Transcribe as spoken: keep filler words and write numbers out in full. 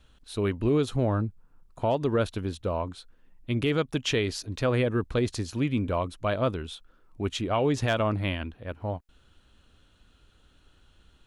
So he blew his horn, called the rest of his dogs, and gave up the chase until he had replaced his leading dogs by others, which he always had on hand at home.